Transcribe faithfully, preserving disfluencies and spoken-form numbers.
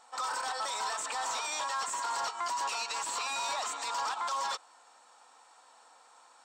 Corral de las gallinas y decía este pato.